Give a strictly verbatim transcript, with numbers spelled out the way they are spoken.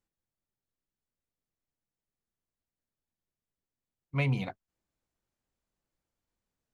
ไม่มีละ